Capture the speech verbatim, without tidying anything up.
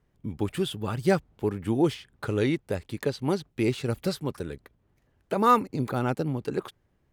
بہٕ چھس واریاہ پرجوش خلٲیی تحقیقس منٛز پیش رفتس متعلق ، تمام امکاناتن متعلق۔